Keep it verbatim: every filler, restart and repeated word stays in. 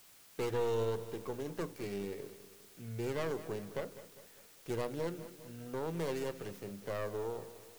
Pero te comento que me he dado cuenta que Damián no me había presentado